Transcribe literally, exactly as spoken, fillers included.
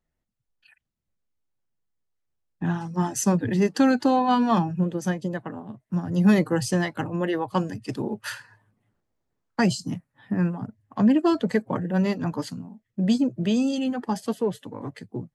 ああ、まあ、そう、レトルトはまあ、ほんと最近だから、まあ、日本に暮らしてないからあんまりわかんないけど、高いしね。うん、まあ、アメリカだと結構あれだね、なんかその、瓶瓶入りのパスタソースとかが結構